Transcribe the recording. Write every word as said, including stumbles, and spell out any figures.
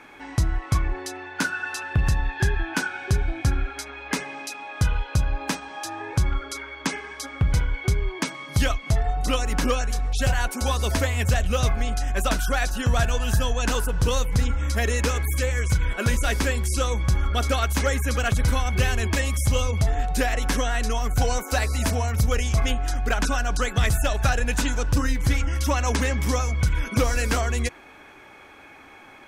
Bloody, shout out to all the fans that love me. As I'm trapped here, I know there's no one else above me. Headed upstairs, at least I think so. My thoughts racing, but I should calm down and think slow. Daddy crying, knowing for a fact these worms would eat me. But I'm trying to break myself out and achieve a three-peat. Trying to win, bro, learning, earning